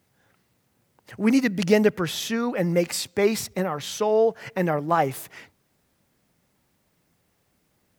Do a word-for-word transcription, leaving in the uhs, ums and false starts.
We need to begin to pursue and make space in our soul and our life